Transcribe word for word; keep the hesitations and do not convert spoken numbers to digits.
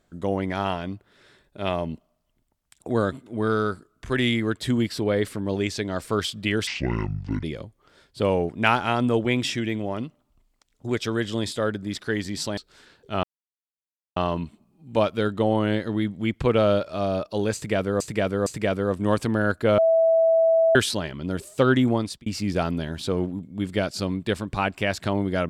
going on. Um, we're we're pretty we're two weeks away from releasing our first deer slam video. So not on the wing shooting one, which originally started these crazy slams. Um, um but they're going. Or we we put a, a a list together together together of North America deer slam, and there are thirty-one species on there. So we've got some different podcasts coming. We got